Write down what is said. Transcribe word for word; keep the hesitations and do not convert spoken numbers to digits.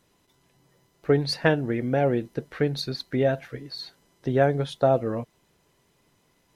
Prince Henry married the Princess Beatrice, the youngest daughter of